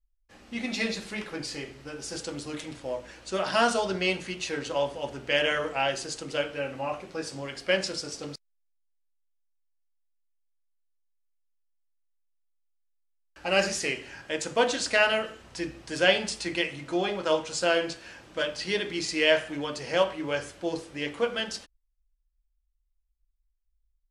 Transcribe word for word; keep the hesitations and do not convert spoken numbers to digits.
You can change the frequency that the system is looking for. So it has all the main features of, of the better uh, systems out there in the marketplace, the more expensive systems. And as I say, it's a budget scanner to, designed to get you going with ultrasound, but here at B C F we want to help you with both the equipment